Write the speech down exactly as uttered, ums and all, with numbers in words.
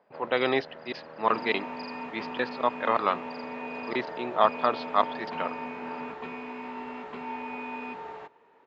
Protagonist is Morgaine, mistress of Avalon, who is King Arthur's half-sister.